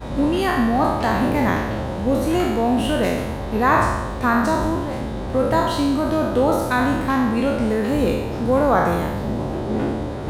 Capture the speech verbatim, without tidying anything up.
ᱩᱱᱤᱭᱟᱜ ᱢᱚᱛ ᱛᱟᱦᱮᱸ ᱠᱟᱱᱟ ᱵᱷᱳᱸᱥᱞᱮ ᱵᱚᱝᱥᱚ ᱨᱮᱱ ᱨᱟᱡᱽ ᱛᱷᱟᱧᱡᱟᱵᱷᱩᱨ ᱨᱮᱱ ᱯᱨᱚᱛᱟᱯ ᱥᱤᱝᱦᱚ ᱫᱚ ᱫᱳᱥ ᱟᱞᱤ ᱠᱷᱟᱱ ᱵᱤᱨᱳᱫ ᱞᱟᱹᱲᱦᱟᱹᱭᱮ ᱜᱚᱲᱚ ᱟᱫᱮᱭᱟ ᱾